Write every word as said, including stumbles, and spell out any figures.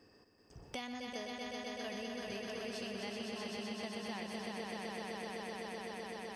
त्यानंतर कढईमध्ये थोडी शेंगदाणे भाजून त्याचं जाड